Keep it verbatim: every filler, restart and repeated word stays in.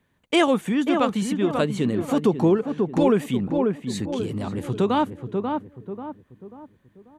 et refuse de participer au traditionnel photocall pour le film. Ce qui énerve les photographes.